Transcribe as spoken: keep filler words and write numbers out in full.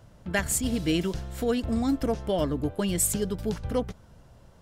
Darcy Ribeiro foi um antropólogo conhecido por propor